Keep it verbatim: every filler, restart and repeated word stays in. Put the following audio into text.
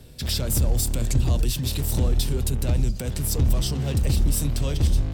Scheiße aufs Battle, hab ich mich gefreut, hörte deine Battles und war schon halt echt mies enttäuscht.